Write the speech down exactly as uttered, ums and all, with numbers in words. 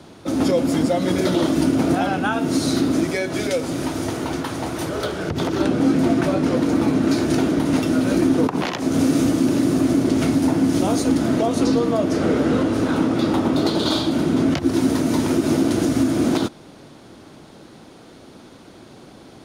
Chopsticks, how many? Uh, nuts. You get billions. Nasıl? Nasıl donat?